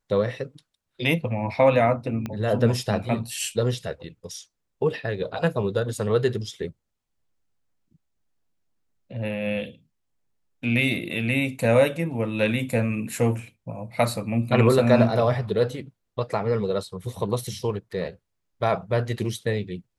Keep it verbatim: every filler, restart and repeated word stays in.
ده واحد. ليه؟ طب ما هو حاول يعدل لا، الموضوع، ده ما مش ما تعديل. حدش. ده مش تعديل. بص، أول حاجة أنا كمدرس أنا بدي دروس ليه؟ آه ليه ليه كواجب ولا ليه كان شغل؟ ما هو حسب، أنا ممكن بقول لك، مثلا أنا انت. أنا واحد دلوقتي بطلع من المدرسة المفروض خلصت الشغل بتاعي، ب- بدي دروس تاني ليه؟